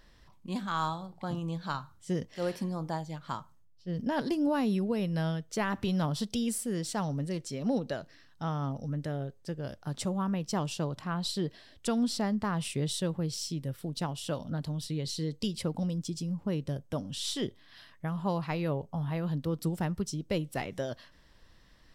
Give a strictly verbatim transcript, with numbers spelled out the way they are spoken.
你好，光仪您好，是各位听众大家好。是，那另外一位呢嘉宾哦，是第一次上我们这个节目的呃，我们的这个呃邱花妹教授，他是中山大学社会系的副教授，那同时也是地球公民基金会的董事，然后还有哦还有很多族繁不及备载的